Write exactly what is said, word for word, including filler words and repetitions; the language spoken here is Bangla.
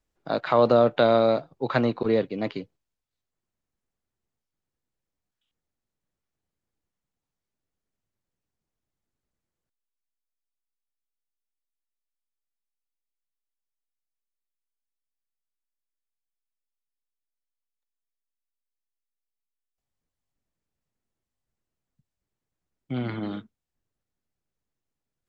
আহ, খাওয়া দাওয়াটা ওখানেই করি আর কি, নাকি? হুম হুম।